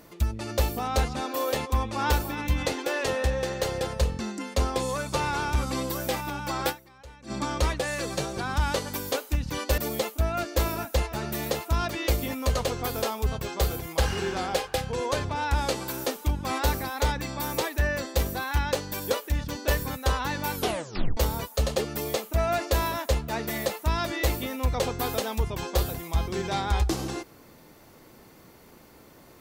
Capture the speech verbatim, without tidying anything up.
Faz amor incompatível. Oi, barulho, mas Deus saudade. Eu te chutei muito trouxa. A gente sabe que nunca foi falta da moça, foi falta de maturidade. Oi, barulho, desculpa a cara de pau, mas Deus saudade. Eu te chutei quando a raiva desce. Eu fui um trouxa. A gente sabe que nunca foi falta da moça, foi falta de maturidade.